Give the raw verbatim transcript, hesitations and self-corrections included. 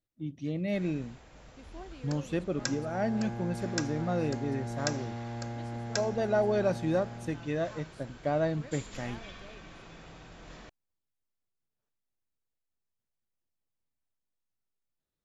Y tiene el, no sé, pero lleva años con ese problema de, de desagüe. Todo el agua de la ciudad se queda estancada en Pescadito.